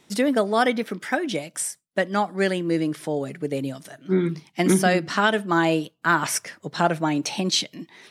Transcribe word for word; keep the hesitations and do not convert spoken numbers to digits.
He's doing a lot of different projects but not really moving forward with any of them. Mm. And mm-hmm. so part of my ask or part of my intention